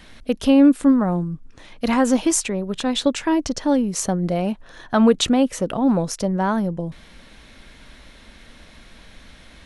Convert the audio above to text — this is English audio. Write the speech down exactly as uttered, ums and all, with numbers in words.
It came from Rome. It has a history which I shall try to tell you some day, and which makes it almost invaluable.